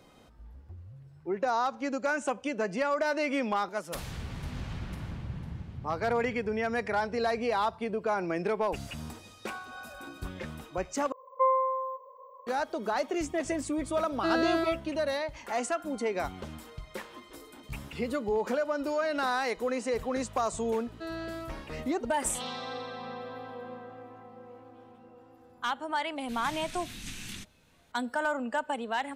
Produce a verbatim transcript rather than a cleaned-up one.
उल्टा आपकी दुकान सबकी धज्जियां उड़ा देगी। माँ कसम, भागरवड़ी की दुनिया में क्रांति लाएगी आपकी दुकान महेंद्र भाऊ। बच्चा तो गायत्री स्नैक्स एंड स्वीट्स वाला महादेव गेट किधर है ऐसा पूछेगा। ये जो गोखले बंधू है ना एकोणीस एकोणीस पासून ये तो बस। आप हमारे मेहमान हैं तो अंकल और उनका परिवार